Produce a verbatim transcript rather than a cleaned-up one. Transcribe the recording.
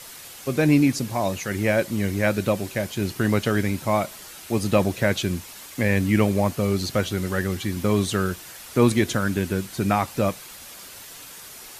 But then he needs some polish, right? He had, you know, he had the double catches. Pretty much everything he caught was a double catch, and and you don't want those, especially in the regular season. Those are those get turned into to knocked up